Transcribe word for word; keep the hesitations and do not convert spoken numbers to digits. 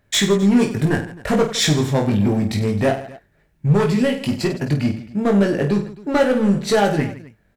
ꯁꯨꯕ ꯃꯤꯑꯣꯏ ꯑꯗꯨꯅ ꯊꯕꯛ ꯁꯨꯕ ꯐꯥꯎꯕ ꯂꯣꯏꯗ꯭ꯔꯤꯉꯩꯗ ꯃꯣꯗ꯭ꯌꯨꯂꯔ ꯀꯤꯆꯟ ꯑꯗꯨꯒꯤ ꯃꯃꯜ ꯑꯗꯨ ꯃꯔꯝ ꯆꯥꯗ꯭ꯔꯦ꯫